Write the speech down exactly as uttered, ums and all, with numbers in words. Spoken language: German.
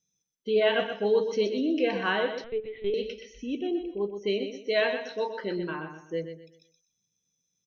Der Proteingehalt beträgt sieben Prozent der Trockenmasse.